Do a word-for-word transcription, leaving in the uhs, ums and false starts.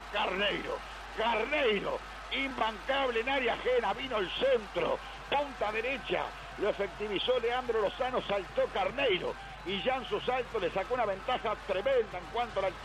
Carneiro, Carneiro, imbancable en área ajena, vino el centro, punta derecha, lo efectivizó Leandro Lozano, saltó Carneiro y Jan Susalto le sacó una ventaja tremenda en cuanto a la